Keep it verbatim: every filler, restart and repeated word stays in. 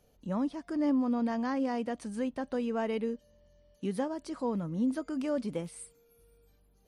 よんひゃくねんもの長い間続いたと言われる湯沢地方の民族行事です。